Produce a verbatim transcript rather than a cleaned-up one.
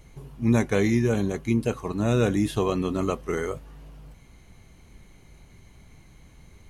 Una caída en la quinta jornada le hizo abandonar la prueba.